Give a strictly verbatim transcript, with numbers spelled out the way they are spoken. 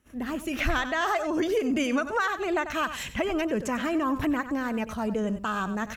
ได้สิคะได้โอ้ยยินดีมากๆเลยล่ะค่ะถ้าอย่างนั้นเดี๋ยวจะให้น้องพนักงานเนี่ยคอยเดินตามนะคะ